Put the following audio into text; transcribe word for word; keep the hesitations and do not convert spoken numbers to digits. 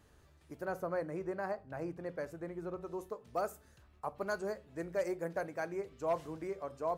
इतना समय नहीं देना है, ना ही इतने पैसे देने की जरूरत है दोस्तों। बस अपना जो है दिन का एक घंटा निकालिए, जॉब ढूंढिए और जॉब